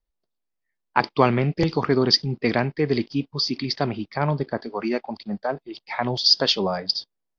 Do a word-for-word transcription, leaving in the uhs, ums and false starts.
Actualmente el corredor es integrante del equipo ciclista mexicano de categoría continental el Canos Specialized.